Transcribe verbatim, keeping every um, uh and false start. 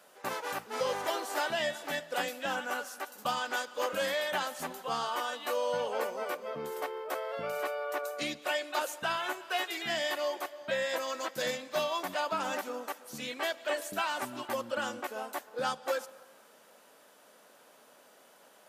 Los González me traen ganas, van a correr a su vallo y traen bastante dinero, pero no tengo un caballo. Si me prestas tu potranca, la pues